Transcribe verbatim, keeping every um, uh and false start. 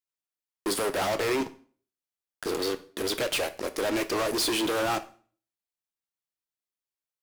It was very validating because it was a, it was a gut check. Like, did I make the right decision? Did I not?